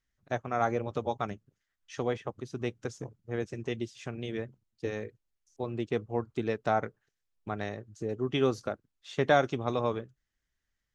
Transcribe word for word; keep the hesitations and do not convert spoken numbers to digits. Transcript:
এখন আর আগের মতো বকা নেই, সবাই সবকিছু দেখতেছে, ভেবেচিন্তে ডিসিশন নিবে যে কোন দিকে ভোট দিলে তার মানে যে রুটি রোজগার সেটা আর কি ভালো হবে।